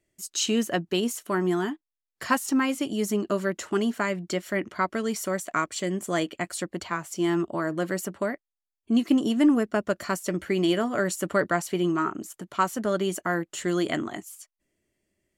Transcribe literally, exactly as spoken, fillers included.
choose a base formula, customize it using over twenty-five different properly sourced options like extra potassium or liver support, and you can even whip up a custom prenatal or support breastfeeding moms. The possibilities are truly endless.